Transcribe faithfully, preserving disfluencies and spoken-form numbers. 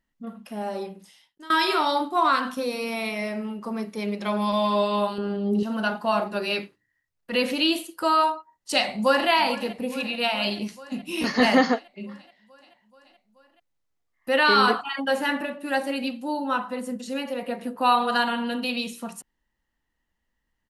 Okay. No, io un po' anche, mhmm, come te mi trovo, mhmm, diciamo d'accordo che preferisco cioè vorrei che preferirei Netflix, però Quindi, tendo sempre più la serie T V, ma per semplicemente perché è più comoda, non non devi sforzarti